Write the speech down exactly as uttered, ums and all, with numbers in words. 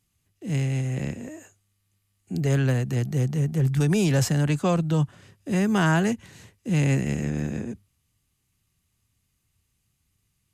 eh, del, de, de, de, del duemila, se non ricordo eh, male, eh,